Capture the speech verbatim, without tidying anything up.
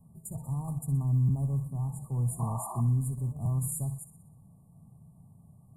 To add to my metal crash course list, the music of L. Sex